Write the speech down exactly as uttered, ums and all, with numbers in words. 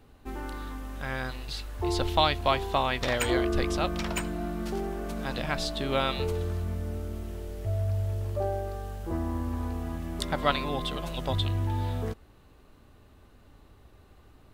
and it's a five by five area it takes up, and it has to um, have running water along the bottom.